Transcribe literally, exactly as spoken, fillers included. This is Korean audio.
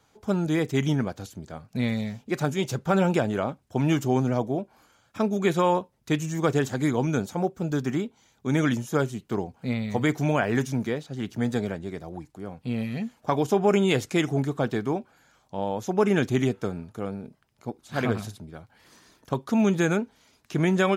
펀드의 대리인을 맡았습니다. 네. 이게 단순히 재판을 한 게 아니라 법률 조언을 하고 한국에서 대주주가 될 자격이 없는 사모펀드들이 은행을 인수할 수 있도록 예. 법의 구멍을 알려준 게 사실 김현장이라는 얘기가 나오고 있고요. 예. 과거 소버린이 에스케이를 공격할 때도 어, 소버린을 대리했던 그런 사례가 아. 있었습니다. 더 큰 문제는 김현장을